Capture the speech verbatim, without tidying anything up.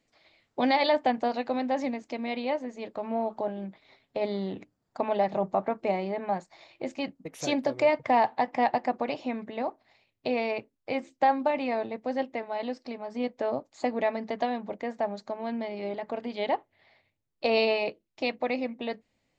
Una de las tantas recomendaciones que me harías es ir como con el, como la ropa apropiada y demás. Es que siento que Exactamente. acá, acá, acá, por ejemplo, eh, es tan variable pues el tema de los climas y de todo, seguramente también porque estamos como en medio de la cordillera, eh, que por ejemplo